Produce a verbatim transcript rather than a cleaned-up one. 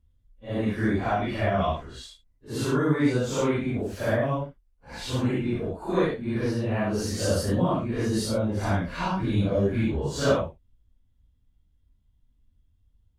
and they create copycat offers. This is the real reason so many people fail, so many people quit because they didn't have the success they want, because they spend their time copying other people. So,